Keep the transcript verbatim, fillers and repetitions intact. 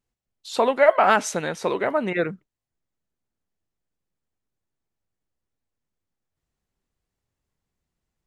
Só lugar massa, né? Só lugar maneiro.